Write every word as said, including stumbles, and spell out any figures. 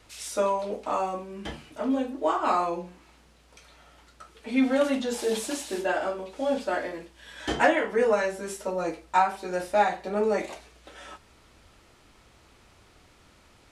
So um, I'm like, wow. He really just insisted that I'm a porn star, and I didn't realize this till like after the fact, and I'm like,